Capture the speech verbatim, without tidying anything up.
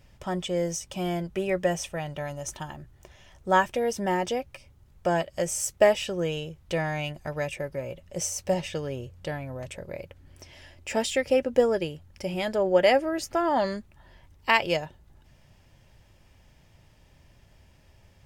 punches can be your best friend during this time. Laughter is magic, but especially during a retrograde, especially during a retrograde. Trust your capability to handle whatever is thrown at you.